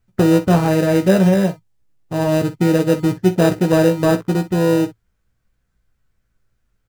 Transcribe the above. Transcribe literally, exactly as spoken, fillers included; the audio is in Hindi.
टोयोटा हाईराइडर है। और फिर अगर दूसरी कार के बारे में बात करूँ तो